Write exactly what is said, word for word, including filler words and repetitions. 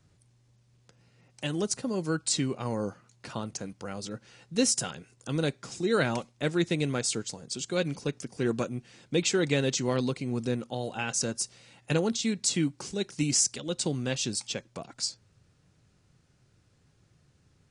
And let's come over to our content browser. This time, I'm going to clear out everything in my search line. So just go ahead and click the clear button. Make sure again that you are looking within all assets. And I want you to click the skeletal meshes checkbox.